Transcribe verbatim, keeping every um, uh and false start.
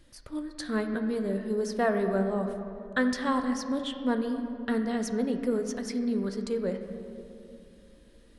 Once upon a time a miller who was very well off, and had as much money and as many goods as he knew what to do with.